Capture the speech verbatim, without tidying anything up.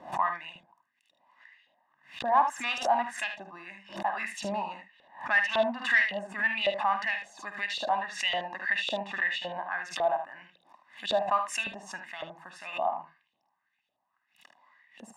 for me. Perhaps most unexpectedly, at least to me, my time in Detroit has given me a context with which to understand the Christian tradition I was brought up in, which I felt so distant from for so long. This